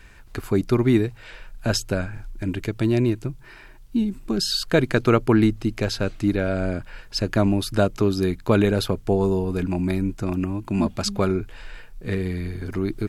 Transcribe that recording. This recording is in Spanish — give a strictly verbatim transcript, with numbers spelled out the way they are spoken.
que fue Iturbide, hasta Enrique Peña Nieto, y pues caricatura política, sátira, sacamos datos de cuál era su apodo del momento, ¿no? Como a Pascual eh, Ruiz,